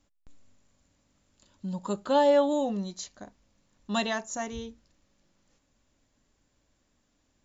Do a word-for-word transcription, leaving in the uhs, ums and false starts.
ну какая умничка моря царей